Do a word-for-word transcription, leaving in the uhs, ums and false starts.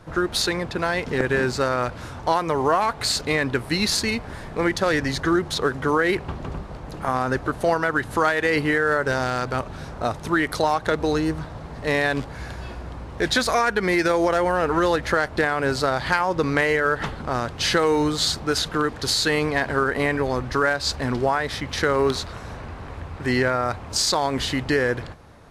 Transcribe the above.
Group singing tonight. It is uh, On the Rocks and Divisi. Let me tell you, these groups are great. Uh, they perform every Friday here at uh, about uh, three o'clock, I believe. And it's just odd to me, though, what I want to really track down is uh, how the mayor uh, chose this group to sing at her annual address and why she chose the uh, song she did.